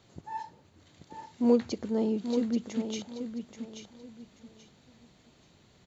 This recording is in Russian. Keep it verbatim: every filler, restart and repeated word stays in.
мультик на ютубе чучел